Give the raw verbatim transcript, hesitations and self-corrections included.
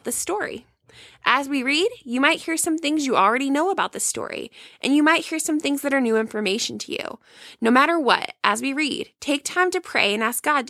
the story. As we read, you might hear some things you already know about the story, and you might hear some things that are new information to you. No matter what, as we read, take time to pray and ask God